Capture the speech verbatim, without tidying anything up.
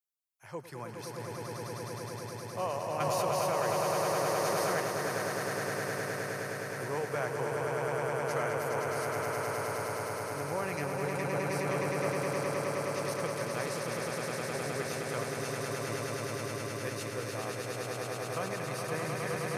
I hope you understand. Oh, I'm so sorry. I'm so sorry to hear that. I roll back over and try to fall asleep. In the morning, I'm waking up and she's cooked a nice meal, over which she felt that she could eat. Then she goes on, if I'm going to be staying here,